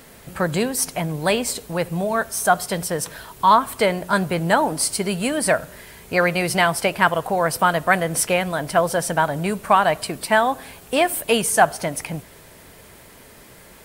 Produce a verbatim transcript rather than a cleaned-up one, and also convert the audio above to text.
produced and laced with more substances, often unbeknownst to the user. Erie News Now State Capitol correspondent Brendan Scanlon tells us about a new product to tell if a substance can